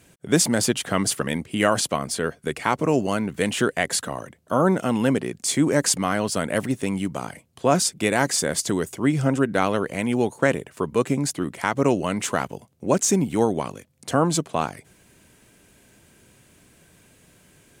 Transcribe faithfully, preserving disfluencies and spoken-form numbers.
This message comes from N P R sponsor, the Capital One Venture X Card. Earn unlimited two x miles on everything you buy. Plus, get access to a three hundred dollars annual credit for bookings through Capital One Travel. What's in your wallet? Terms apply.